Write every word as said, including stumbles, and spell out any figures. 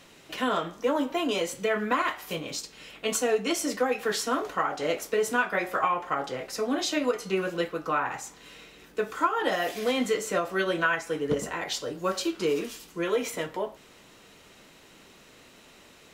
Come. The only thing is they're matte finished, and so this is great for some projects, but it's not great for all projects. So I want to show you what to do with liquid glass. The product lends itself really nicely to this actually. What you do, really simple,